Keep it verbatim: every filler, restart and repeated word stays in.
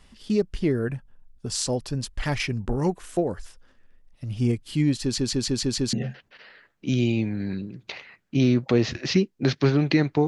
he appeared, the Sultan's passion broke forth, and he accused his, his, his, his, his, his... Yeah. Y, y pues sí, después de un tiempo